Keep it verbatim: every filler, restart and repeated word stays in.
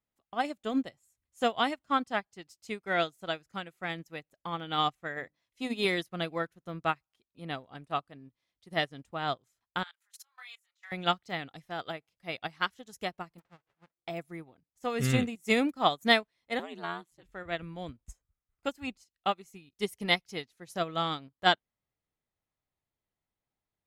I have done this. So I have contacted two girls that I was kind of friends with on and off for a few years when I worked with them back, you know, I'm talking two thousand twelve. And for some reason during lockdown, I felt like, okay, I have to just get back in touch with everyone. So I was mm. doing these Zoom calls. Now, it only lasted for about a month because we'd obviously disconnected for so long that